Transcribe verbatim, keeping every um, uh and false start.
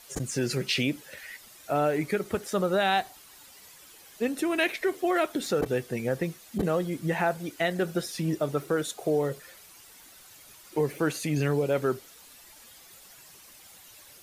licenses were cheap. Uh, you could have put some of that into an extra four episodes, I think. I think, you know, you, you have the end of the se- of the first core or first season or whatever